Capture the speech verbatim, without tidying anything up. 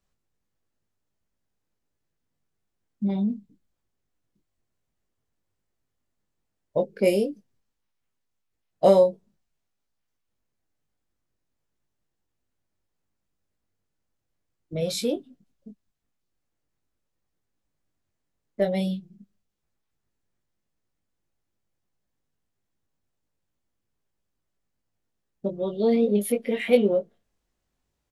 مم. اوكي. اه. ماشي. تمام. طب والله هي فكرة حلوة.